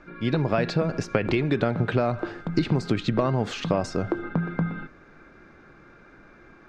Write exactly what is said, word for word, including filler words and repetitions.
Jedem Reiter ist bei dem Gedanken klar, ich muss durch die Bahnhofsstraße.